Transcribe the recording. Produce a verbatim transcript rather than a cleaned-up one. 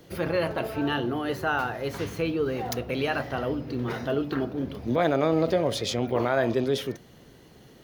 Ferrer hasta el final, ¿no? Esa, ese sello de, de pelear hasta la última, hasta el último punto. Bueno, no, no tengo obsesión por nada, intento disfrutar.